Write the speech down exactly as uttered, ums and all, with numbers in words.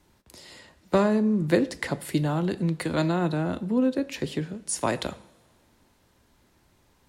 Beim Weltcupfinale in Granada wurde der Tscheche Zweiter.